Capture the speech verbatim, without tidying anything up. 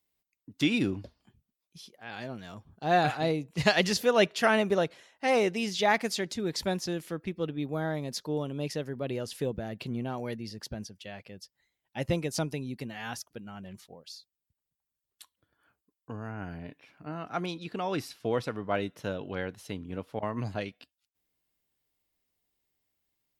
Do you? I don't know. I, I I just feel like trying to be like, hey, these jackets are too expensive for people to be wearing at school, and it makes everybody else feel bad. Can you not wear these expensive jackets? I think it's something you can ask but not enforce. Right. Uh, I mean, you can always force everybody to wear the same uniform. Like,